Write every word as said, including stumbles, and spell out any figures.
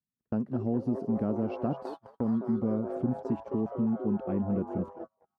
Krankenhauses in Gaza-Stadt von über fünfzig Toten und hundertfünfzig